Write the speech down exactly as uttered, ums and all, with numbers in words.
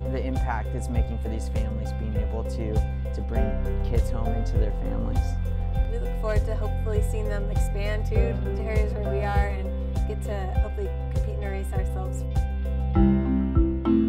The impact it's making for these families, being able to, to bring kids home into their families. We look forward to hopefully seeing them expand to, to areas where we are and get to hopefully compete in a race ourselves.